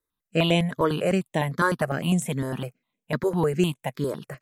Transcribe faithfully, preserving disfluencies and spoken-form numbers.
Ellen oli erittäin taitava insinööri ja puhui viittä kieltä.